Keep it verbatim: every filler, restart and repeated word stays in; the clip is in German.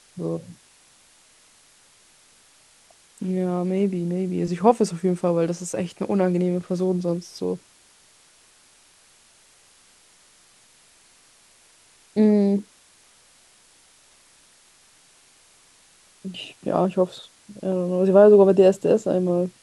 So. Ja, maybe, maybe. Also ich hoffe es auf jeden Fall, weil das ist echt eine unangenehme Person sonst so. Mm, ich, ja, ich hoffe es. I don't know. Sie war ja sogar bei D S D S einmal.